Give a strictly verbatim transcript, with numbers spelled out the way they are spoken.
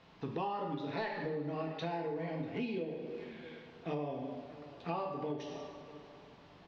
The bottom is a hackamore knot tied around the heel uh, of the bowstring.